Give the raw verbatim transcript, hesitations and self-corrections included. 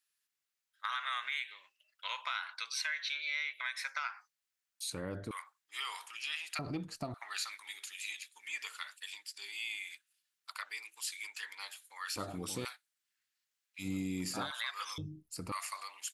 Fala, meu amigo. Opa, tudo certinho e aí, como é que você tá? Certo. Viu? Outro dia a gente tava. Lembra que você estava conversando comigo outro dia de comida, cara? Que a gente daí acabei não conseguindo terminar de conversar com você. E você Ah, tava lembro. falando, você tava falando uns